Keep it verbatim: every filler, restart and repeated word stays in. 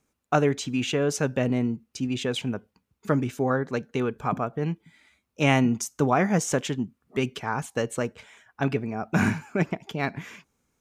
other T V shows have been in T V shows from the from before, like they would pop up in. And The Wire has such a big cast that's like, I'm giving up. Like I can't